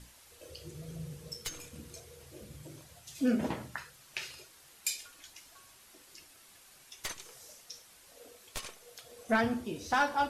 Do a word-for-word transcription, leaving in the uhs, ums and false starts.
嗯，rangi. Shout out